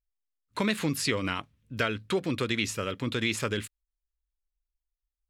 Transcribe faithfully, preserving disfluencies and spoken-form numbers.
Come funziona dal tuo punto di vista, dal punto di vista del